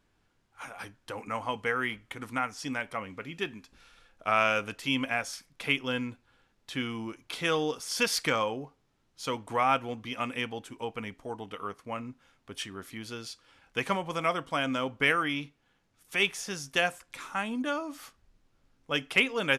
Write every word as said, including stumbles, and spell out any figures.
I, I don't know how Barry could have not seen that coming, but he didn't. Uh, the team asks Caitlin to kill Cisco so Grodd will be unable to open a portal to Earth one, but she refuses. They come up with another plan, though. Barry fakes his death, kind of. Like, Caitlin, I